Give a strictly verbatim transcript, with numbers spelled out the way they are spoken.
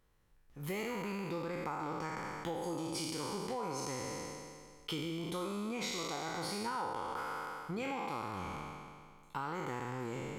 Venu by mu dobre padlo tak pochodiť si trochu po izbe, keby mu to i nešlo tak ako si naopak, nemotorne. Ale darmo je,